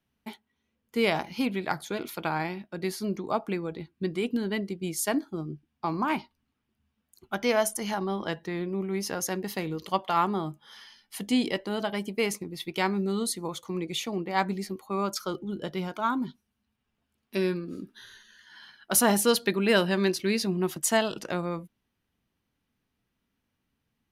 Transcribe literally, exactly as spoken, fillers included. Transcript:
det er helt vildt aktuelt for dig, og det er sådan, du oplever det, men det er ikke nødvendigvis sandheden om mig. Og det er også det her med, at øh, nu Louise også anbefalede, drop dramaet, fordi at noget, der er rigtig væsentligt, hvis vi gerne vil mødes i vores kommunikation, det er, at vi ligesom prøver at træde ud af det her drama. Øhm, og så har jeg siddet og spekuleret her, mens Louise hun har fortalt, og